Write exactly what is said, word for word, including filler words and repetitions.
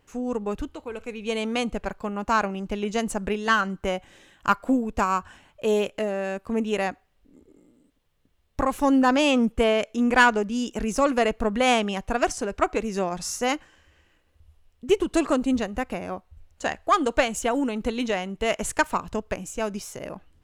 furbo e tutto quello che vi viene in mente per connotare un'intelligenza brillante, acuta e, eh, come dire, profondamente in grado di risolvere problemi attraverso le proprie risorse, di tutto il contingente acheo. Cioè, quando pensi a uno intelligente e scafato, pensi a Odisseo.